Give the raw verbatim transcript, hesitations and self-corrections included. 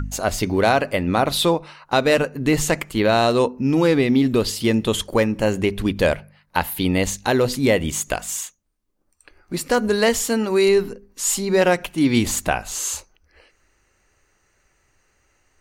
asegurar en marzo haber desactivado nueve mil doscientas cuentas de Twitter afines a los yihadistas. We start the lesson with ciberactivistas.